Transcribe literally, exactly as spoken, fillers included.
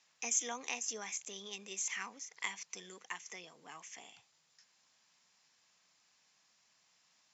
As long as you are staying in this house, I have to look after your welfare.